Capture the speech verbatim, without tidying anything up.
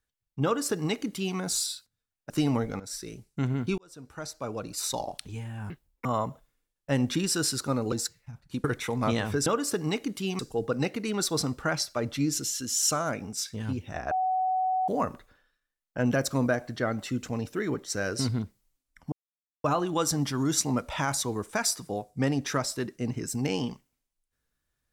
Notice that Nicodemus, a theme we're going to see, mm-hmm. he was impressed by what he saw. Yeah. Um, and Jesus is going to at least have to keep spiritual, not yeah. physical. Notice that Nicodemus, but Nicodemus was impressed by Jesus' signs yeah. he had performed. And that's going back to John two twenty-three, which says, mm-hmm. while he was in Jerusalem at Passover festival, many trusted in his name.